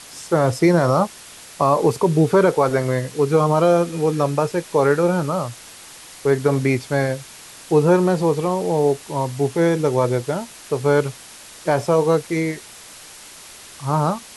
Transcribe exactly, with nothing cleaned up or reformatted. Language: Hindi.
सीन है ना, आ, उसको बूफे रखवा देंगे। वो जो हमारा वो लंबा से कॉरिडोर है ना, वो एकदम बीच में, उधर मैं सोच रहा हूँ वो बूफे लगवा देते हैं। तो फिर ऐसा होगा कि हाँ हाँ